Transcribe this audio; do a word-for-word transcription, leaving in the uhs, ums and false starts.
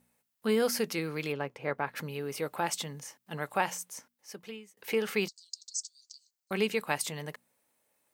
We also do really like to hear back from you with your questions and requests. So please feel free to or leave your question in the